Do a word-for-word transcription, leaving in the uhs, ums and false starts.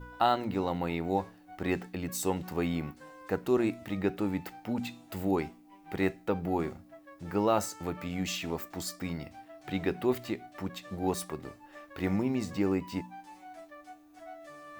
ангела моего пред лицом Твоим, который приготовит путь Твой пред Тобою, глас вопиющего в пустыне. Приготовьте путь Господу, прямыми сделайте